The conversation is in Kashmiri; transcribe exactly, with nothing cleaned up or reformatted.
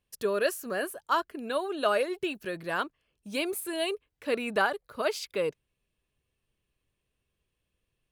سٹورس منٛز اکھ نوٚو لایلٹی پروگرام ییٚمۍ سٲنۍ خریدار خۄش کٔرۍ۔